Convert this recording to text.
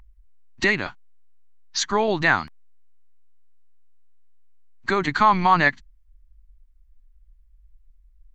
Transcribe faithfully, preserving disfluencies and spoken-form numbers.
Data. Scroll down. Go to CommConnect.